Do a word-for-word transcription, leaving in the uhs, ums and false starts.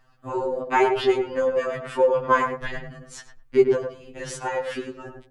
Oh, I claim no merit for my independence. Bitter as I feel it.